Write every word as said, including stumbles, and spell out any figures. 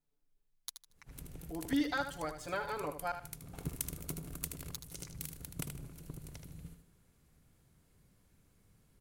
Obi ato atena anopa.